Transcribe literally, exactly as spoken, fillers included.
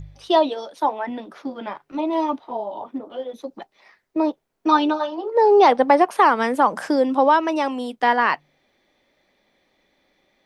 เที่ยวเยอะ สอง วัน หนึ่ง คืนอะ ไม่น่าพอ หนูก็เลยรู้สึกแบบ น้อย น้อย ๆ นิดหนึ่ง อยากจะไปสัก สาม วัน สอง คืน เพราะว่ามันยังมีตลาด